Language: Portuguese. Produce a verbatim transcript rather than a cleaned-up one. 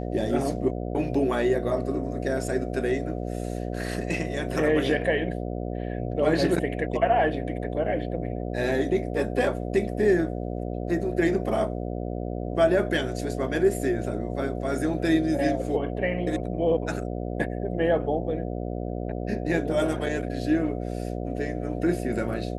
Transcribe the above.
E aí isso foi um boom. Aí agora todo mundo quer sair do treino e entrar é, na já caiu. Não, mas tem que ter coragem, tem que ter coragem também, né? É, e tem que ter, até, tem que ter feito um treino pra valer a pena, tipo, pra merecer, sabe? Fazer um treinozinho. É, pô, um treino meia bomba, né? E entrar na banheira de gelo, não, tem, não precisa, mas